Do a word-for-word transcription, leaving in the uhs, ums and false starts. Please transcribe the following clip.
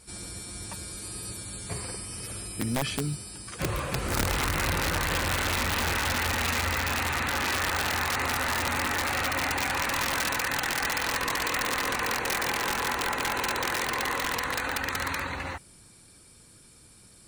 Ignition.